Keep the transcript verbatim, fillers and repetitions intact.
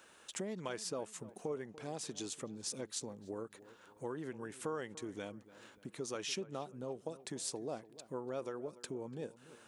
restrained myself from quoting passages from this excellent work, or even referring to them, because I should not know what to select, or rather what to omit.